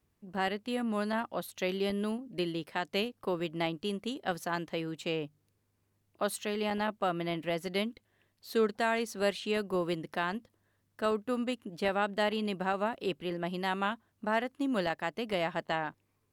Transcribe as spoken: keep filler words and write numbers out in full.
ભારતીય મૂળના ઓસ્ટ્રેલિયનનું દિલ્હી ખાતે કોવિડ નાઇન્ટીનથી અવસાન થયું છે. ઓસ્ટ્રેલિયાના પરમનન્ટ રેઝિડેન્ટ સુડતાળીસ વર્ષીય ગોવિંદ કાંત કૌટુંબિક જવાબદારી નિભાવવા એપ્રિલ મહિનામાં ભારતની મુલાકાતે ગયા હતા.